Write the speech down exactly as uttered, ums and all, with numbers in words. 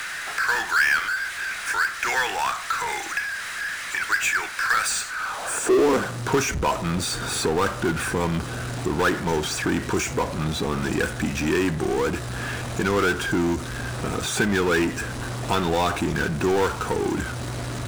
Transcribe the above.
a program for a door lock code in which you'll press four push buttons selected from the rightmost three push buttons on the F P G A board in order to uh, simulate unlocking a door code.